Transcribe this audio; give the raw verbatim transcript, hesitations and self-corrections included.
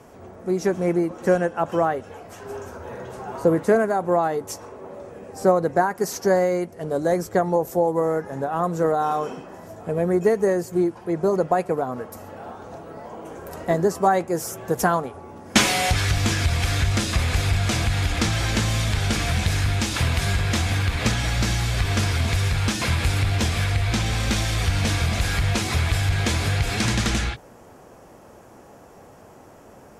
we should maybe turn it upright. So we turn it upright, so the back is straight and the legs come more forward and the arms are out. And when we did this, we, we built a bike around it. And this bike is the Townie.